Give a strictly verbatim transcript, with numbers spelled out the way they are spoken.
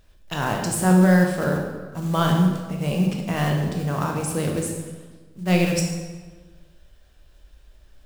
uh, December for a month, I think, and, you know, obviously it was negative